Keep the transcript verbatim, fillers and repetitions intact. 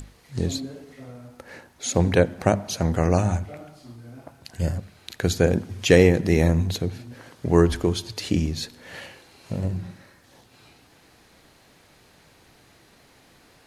Yes. Somdet Prat Sangarat. Yeah, because the J at the ends of words goes to T's. Um,